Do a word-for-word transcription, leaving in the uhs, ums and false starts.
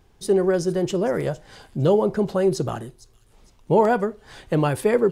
in a residential area, no one complains about it. Moreover, and my favorite